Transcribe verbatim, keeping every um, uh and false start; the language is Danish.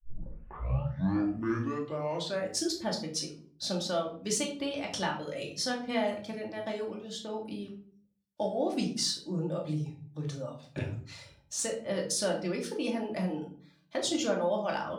Der også er et tidsperspektiv, som så, hvis ikke det er klappet af, så kan, kan den der reol jo stå i årevis uden at blive ryddet op. Ja. Så, så det er jo ikke fordi, han, han, han synes jo, han overholder